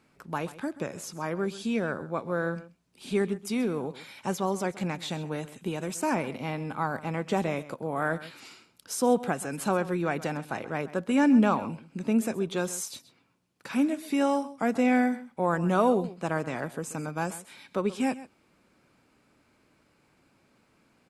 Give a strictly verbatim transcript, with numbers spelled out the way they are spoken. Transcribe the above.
life purpose, why we're here, what we're here to do, as well as our connection with the other side and our energetic or soul presence, however you identify, right? That the unknown, the things that we just kind of feel are there or know that are there for some of us, but we can't